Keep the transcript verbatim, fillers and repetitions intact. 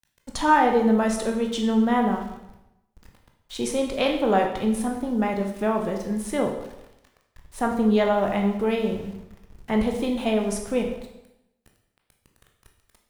attired in the most original manner. She seemed enveloped in something made of velvet and silk, something yellow and green, and her thin hair was crimped.